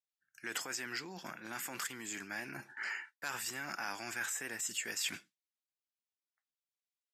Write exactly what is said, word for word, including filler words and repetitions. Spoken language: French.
Le troisième jour, l'infanterie musulmane parvient à renverser la situation.